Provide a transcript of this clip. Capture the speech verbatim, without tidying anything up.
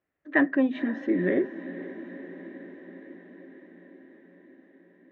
Quanto tempo que a gente não se vê?